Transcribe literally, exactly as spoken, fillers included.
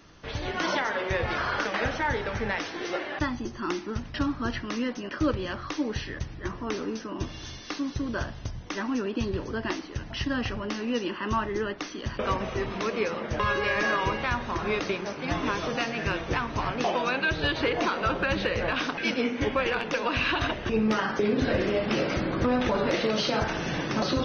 馅儿的月饼，整个馅儿里都是奶皮子。大喜糖子双合成月饼特别厚实，然后有一种酥酥的，然后有一点油的感觉，吃的时候那个月饼还冒着热气。高级福鼎莲蓉蛋黄月饼，经常是在那个蛋黄里，我们都是谁抢都分谁的，弟弟不会让着我。云马云腿月饼，因为火腿做馅儿。